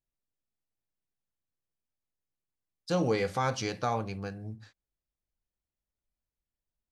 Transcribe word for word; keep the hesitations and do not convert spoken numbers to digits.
这我也发觉到你们